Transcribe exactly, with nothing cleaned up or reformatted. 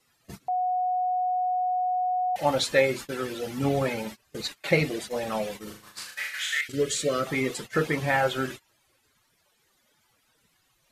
on a stage that is annoying. There's cables laying all over it. It looks sloppy. It's a tripping hazard.